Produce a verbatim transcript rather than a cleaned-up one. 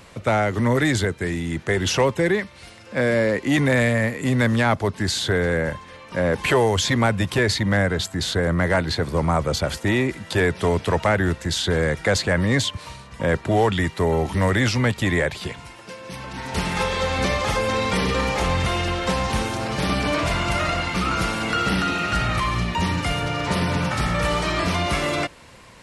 Τα γνωρίζετε οι περισσότεροι. Ε, είναι, είναι μια από τις ε, ε, πιο σημαντικές ημέρες της ε, Μεγάλης Εβδομάδας αυτή και το τροπάριο της ε, Κασιανής ε, που όλοι το γνωρίζουμε κυριαρχεί.